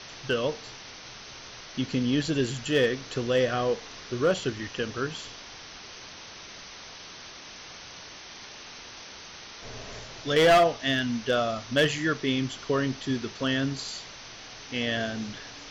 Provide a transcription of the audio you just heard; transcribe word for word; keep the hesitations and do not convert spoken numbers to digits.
built, you can use it as a jig to lay out the rest of your timbers. Lay out and uh, measure your beams according to the plans and